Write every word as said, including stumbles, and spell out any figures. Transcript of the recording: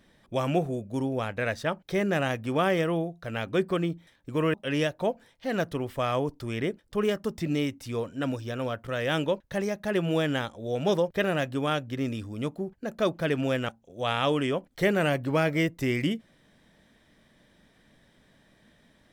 wa mũhunguru wa ndaraca kena rangi wa yellow kana ngoikoni. Igũrũ rĩako hena tũrũbaũ twĩrĩ tũrĩa tũtinĩtio na mũhiano wa triangle. Karĩa karĩ mwena wa ũmotho kena rangi wa ngirini hunyũku, na kau karĩ mwena wa ũrĩo kena rangi wa gĩtĩri.